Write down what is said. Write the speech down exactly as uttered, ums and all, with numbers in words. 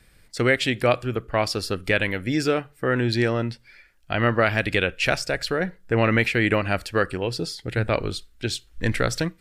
So we actually got through the process of getting a visa for New Zealand. I remember I had to get a chest x-ray. They want to make sure you don't have tuberculosis, which I thought was just interesting.